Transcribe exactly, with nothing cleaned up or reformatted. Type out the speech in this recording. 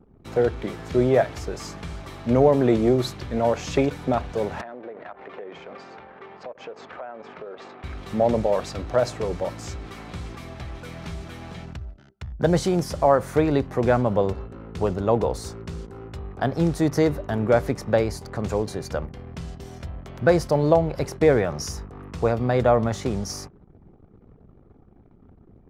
thirty three axis, normally used in our sheet metal handling applications, such as transfers, monobars and press robots. The machines are freely programmable with Logos, an intuitive and graphics-based control system. Based on long experience, we have made our machines